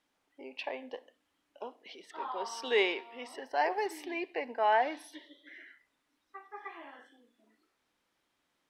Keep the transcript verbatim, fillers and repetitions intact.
Are you trying to... Oh, he's going to go sleep. He says, I was sleeping, guys.